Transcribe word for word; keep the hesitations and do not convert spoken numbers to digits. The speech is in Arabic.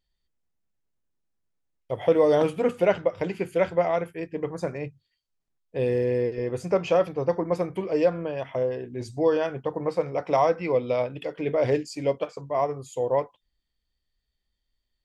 طب حلو أوي. يعني صدور الفراخ بقى خليك في الفراخ بقى، عارف ايه تبقى مثلا ايه، إيه بس انت مش عارف انت هتاكل مثلا طول ايام ح- الاسبوع، يعني بتاكل مثلا الاكل عادي ولا ليك اكل بقى هيلسي لو بتحسب بقى عدد السعرات؟